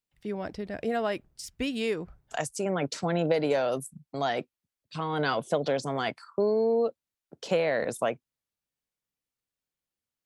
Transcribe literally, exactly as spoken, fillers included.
if you want to know, you know, like just be you. I've seen like twenty videos, like calling out filters. I'm like, who cares? Like,